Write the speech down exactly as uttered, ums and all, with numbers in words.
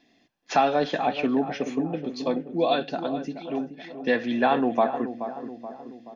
Zahlreiche archäologische Funde bezeugen uralte Ansiedlung der Villanovakultur.